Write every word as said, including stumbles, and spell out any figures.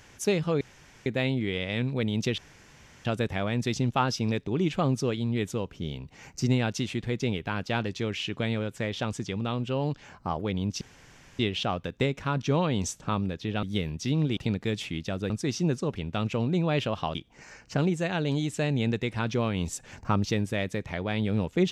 最后一个单元为您介绍在台湾最新发行的独立创作音乐作品。今天要继续推荐给大家的就是关于在上次节目当中啊为您介绍的 Decca Joins 他们的这张眼睛里听的歌曲，叫做最新的作品当中另外一首好。成立在二零一三年的 Decca Joins 他们现在在台湾拥有非常